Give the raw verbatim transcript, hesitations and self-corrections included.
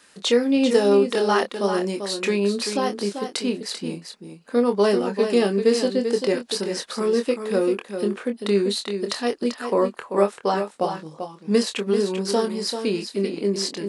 Journey, though delightful in the extreme, slightly fatigues me. Colonel Blaylock again visited the depths of his prolific coat and produced a tightly corked, rough black bottle. Mister Bloom was on his feet in an instant.